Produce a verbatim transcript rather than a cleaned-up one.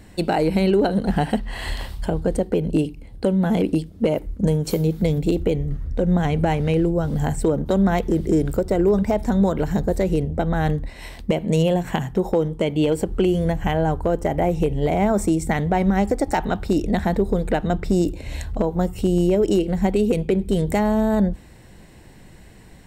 มีใบให้ร่วงนะคะเขาก็จะเป็นอีกต้นไม้อีกแบบหนึ่งชนิดหนึ่งที่เป็นต้นไม้ใบไม่ร่วงนะคะส่วนต้นไม้อื่นๆก็จะร่วงแทบทั้งหมดละค่ะก็จะเห็นประมาณแบบนี้ละค่ะทุกคนแต่เดี๋ยวสปริงนะคะเราก็จะได้เห็นแล้วสีสันใบไม้ก็จะกลับมาผลินะคะทุกคนกลับมาผลิออกมาเขียวอีกนะคะที่เห็นเป็นกิ่งก้าน